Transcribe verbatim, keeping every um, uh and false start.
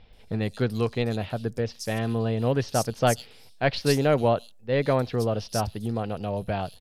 and they're good looking and they have the best family and all this stuff. It's like, actually, you know what? They're going through a lot of stuff that you might not know about.